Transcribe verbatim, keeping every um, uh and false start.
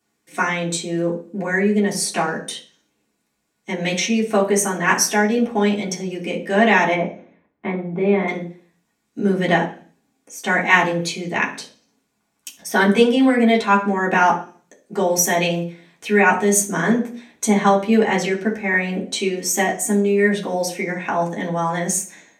find to where are you going to start. And make sure you focus on that starting point until you get good at it, and then move it up. Start adding to that. So I'm thinking we're going to talk more about goal setting throughout this month to help you as you're preparing to set some New Year's goals for your health and wellness